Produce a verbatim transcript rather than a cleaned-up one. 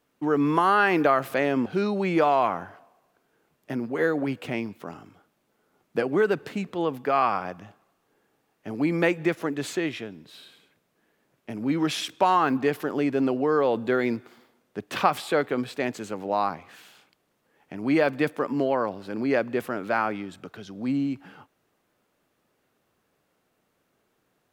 remind our family who we are and where we came from. That we're the people of God and we make different decisions and we respond differently than the world during the tough circumstances of life. And we have different morals and we have different values because we